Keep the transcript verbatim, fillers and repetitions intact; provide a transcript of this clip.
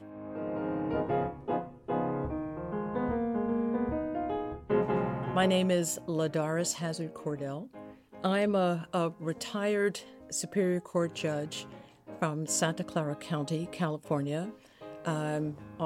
My name is Ladaris Hazard Cordell. I'm a, a retired Superior Court judge from Santa Clara County, California. Um,